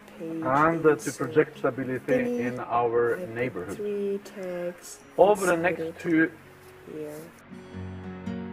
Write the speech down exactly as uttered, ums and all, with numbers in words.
and uh, to project stability in our neighborhood. Over the next two